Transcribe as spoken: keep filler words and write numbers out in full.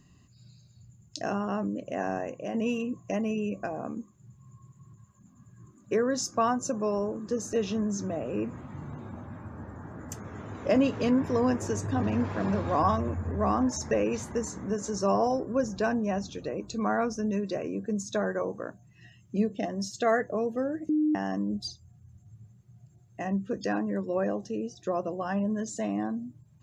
Um, uh, any any um, irresponsible decisions made, any influences coming from the wrong wrong space. This this is all was done yesterday. Tomorrow's a new day. You can start over. You can start over and and put down your loyalties, draw the line in the sand,